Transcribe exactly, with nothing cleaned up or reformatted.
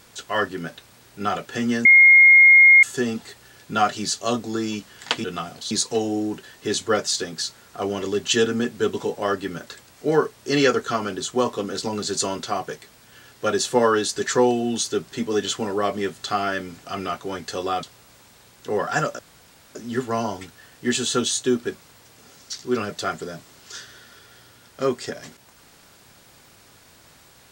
It's argument, not opinion. Think, not he's ugly, he denials. He's old, his breath stinks. I want a legitimate biblical argument. Or any other comment is welcome as long as it's on topic. But as far as the trolls, the people that just want to rob me of time, I'm not going to allow. Or, I don't, you're wrong. You're just so stupid. We don't have time for that. Okay.